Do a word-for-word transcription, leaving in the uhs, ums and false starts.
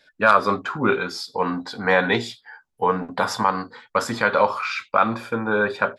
ja, so ein Tool ist und mehr nicht. Und dass man, was ich halt auch spannend finde, ich habe